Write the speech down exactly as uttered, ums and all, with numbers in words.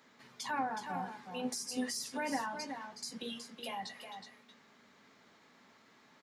Tarava means to spread out, to be gathered.